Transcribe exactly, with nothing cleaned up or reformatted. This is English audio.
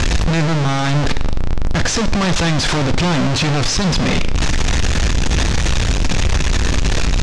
Never mind. Accept my thanks for the client you have sent me.